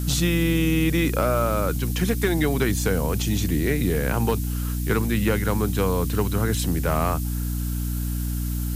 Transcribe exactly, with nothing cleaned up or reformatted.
진실이 아, 좀 퇴색되는 경우도 있어요. 진실이. 예, 한번 여러분들 이야기를 한번 저 들어보도록 하겠습니다.